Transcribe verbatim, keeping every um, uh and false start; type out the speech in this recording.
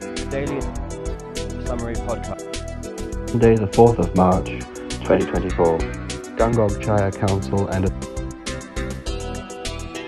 Daily Summary Podcast. Monday the fourth of March, twenty twenty-four. Gungog Chaya Council and